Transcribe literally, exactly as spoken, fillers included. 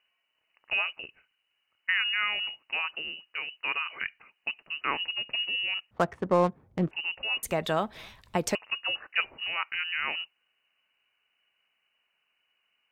flexible and schedule. I took